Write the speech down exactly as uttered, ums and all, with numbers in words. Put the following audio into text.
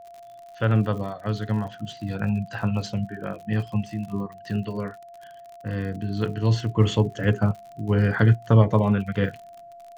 فعلا ببقى عاوز أجمع فلوس ليها، لأن الامتحان مثلا بيبقى مية وخمسين دولار ميتين دولار، آه، بز- بلس الكورسات بتاعتها وحاجات تبع طبعا المجال.